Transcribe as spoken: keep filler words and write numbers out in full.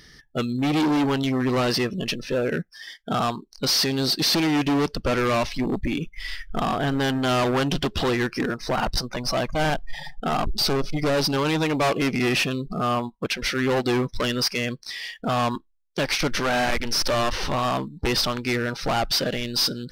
immediately when you realize you have an engine failure. Um, as soon as the sooner you do it, the better off you will be. Uh, and then uh, when to deploy your gear and flaps and things like that. Um, so if you guys know anything about aviation, um, which I'm sure you all do playing this game, um, extra drag and stuff um, based on gear and flap settings and